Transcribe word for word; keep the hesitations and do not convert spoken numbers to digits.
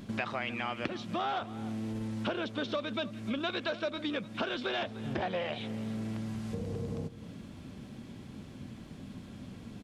بخواین ناوم پشوا هرش پشتاوید من من نوید دسته ببینم هرش بره بله